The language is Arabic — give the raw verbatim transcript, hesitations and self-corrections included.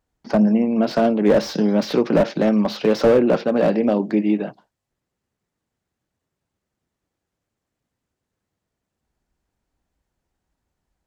الفنانين مثلا اللي بيأس- بيمثلوا في الأفلام المصرية، سواء الأفلام القديمة أو الجديدة.